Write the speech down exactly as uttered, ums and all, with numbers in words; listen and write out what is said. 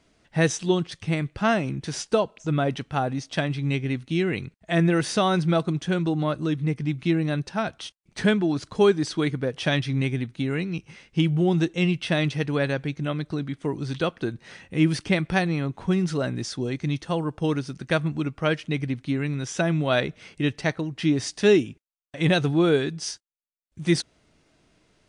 has launched a campaign to stop the major parties changing negative gearing. And there are signs Malcolm Turnbull might leave negative gearing untouched. Turnbull was coy this week about changing negative gearing. He warned that any change had to add up economically before it was adopted. He was campaigning on Queensland this week, and he told reporters that the government would approach negative gearing in the same way it had tackled G S T. In other words, this